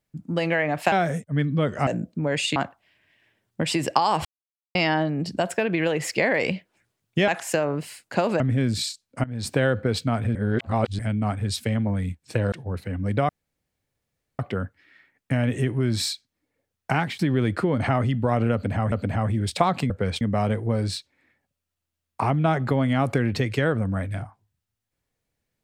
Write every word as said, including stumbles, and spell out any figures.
lingering effect. Uh, I mean, look, I, where she, where she's off, and that's got to be really scary. Yeah. Effects of COVID. I'm his, I'm his therapist, not his, and not his family therapist or family doctor. And it was actually really cool. And how he brought it up and how, and how he was talking about it was, I'm not going out there to take care of them right now.